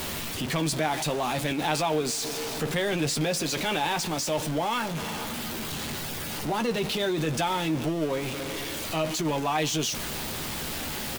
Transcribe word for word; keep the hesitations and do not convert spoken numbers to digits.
He comes back to life. And as I was preparing this message, I kind of asked myself, why? Why did they carry the dying boy up to Elijah's